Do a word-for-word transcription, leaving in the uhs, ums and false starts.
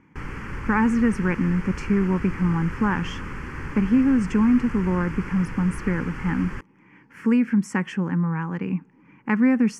For as it is written, the two will become one flesh. But he who is joined to the Lord becomes one spirit with him. Flee from sexual immorality. Every other sin